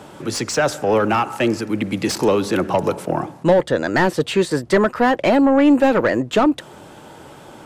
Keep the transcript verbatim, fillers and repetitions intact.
was successful are not things that would be disclosed in a public forum. Moulton, a Massachusetts Democrat and Marine veteran, jumped